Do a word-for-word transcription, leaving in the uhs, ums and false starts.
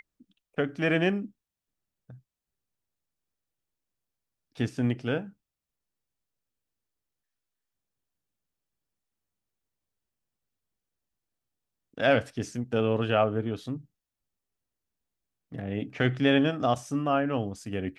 Köklerinin kesinlikle evet kesinlikle doğru cevap veriyorsun. Yani köklerinin aslında aynı olması gerekiyor.